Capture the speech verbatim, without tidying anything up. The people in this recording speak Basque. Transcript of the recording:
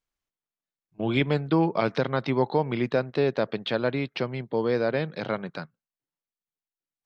Mugimendu alternatiboko militante eta pentsalari Txomin Povedaren erranetan.